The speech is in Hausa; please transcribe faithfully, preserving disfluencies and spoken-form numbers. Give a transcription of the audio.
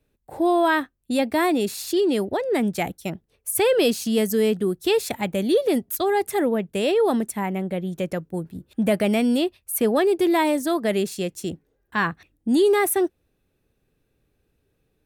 kowa ya gane shi ne wannan jakin. Sai mai shi ya zo ya doke shi a dalilin tsoratarwar da ya yi wa mutanen gari da dabbobi. Daga nan ne sai wani dila ya zo gare shi ya ce, a, ni na san